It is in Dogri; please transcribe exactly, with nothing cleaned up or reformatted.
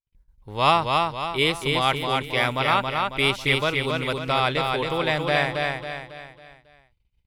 वाह, एह् स्मार्टफोन कैमरा पेशेवर गुणवत्ता आह्ले फोटो लैंदा ऐ।